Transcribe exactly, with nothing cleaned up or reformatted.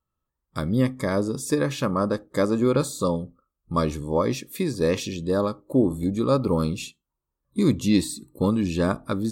A minha casa será chamada casa de oração, mas vós fizestes dela covil de ladrões. E o disse quando já a